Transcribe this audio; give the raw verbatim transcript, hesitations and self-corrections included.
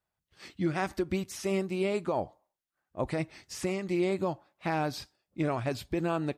You have to beat San Diego. Okay. San Diego has, you know, has been on the